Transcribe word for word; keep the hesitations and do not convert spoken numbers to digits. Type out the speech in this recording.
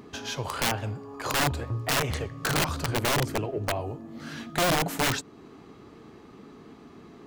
zo graag een grote, eigen, krachtige wereld willen opbouwen, kun je ook voorstellen